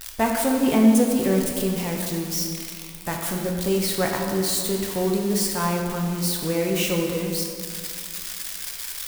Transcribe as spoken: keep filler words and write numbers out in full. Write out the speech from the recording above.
Back from the ends of the earth came Hercules, back from the place where Atlas stood holding the sky upon his weary shoulders.